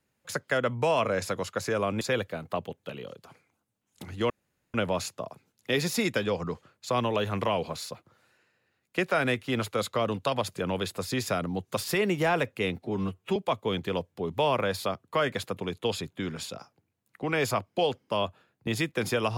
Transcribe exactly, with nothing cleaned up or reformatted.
jaksa käydä baareissa, koska siellä on niin selkään taputtelijoita. Jone vastaa. Ei se siitä johdu, saan olla ihan rauhassa. Ketään ei kiinnosta, jos kaadun Tavastian ovista sisään, mutta sen jälkeen, kun tupakointi loppui baareissa, kaikesta tuli tosi tylsää. Kun ei saa polttaa, niin sitten siellä